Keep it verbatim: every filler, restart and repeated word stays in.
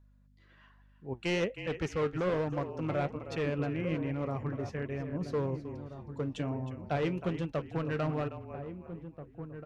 ఒకే ఎపిసోడ్లో మొత్తం ర్యాప్ చేయాలని నేను రాహుల్ డిసైడ్ అయ్యాము. సో కొంచెం టైం కొంచెం తక్కువ ఉండడం వల్ల టైం కొంచెం తక్కువ ఉండడం